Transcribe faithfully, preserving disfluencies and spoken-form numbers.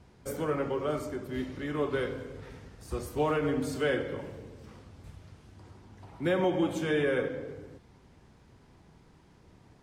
Stvorene božanske prirode sa stvorenim svetom. Nemoguće je